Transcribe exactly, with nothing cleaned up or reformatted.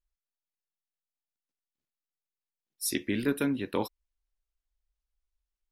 Sie bildeten jedoch